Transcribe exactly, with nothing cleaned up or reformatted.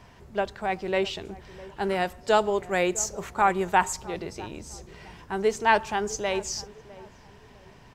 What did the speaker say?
blood coagulation, and they have doubled rates of cardiovascular disease. And this now translates